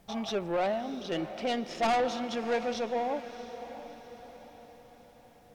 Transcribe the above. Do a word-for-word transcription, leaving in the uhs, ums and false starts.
thousands of rams and ten thousands of rivers of oil?